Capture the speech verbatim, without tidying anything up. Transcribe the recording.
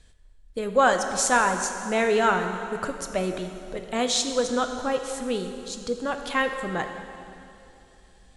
There was, besides, Marianne, the cook's baby, but as she was not quite three, she did not count for much.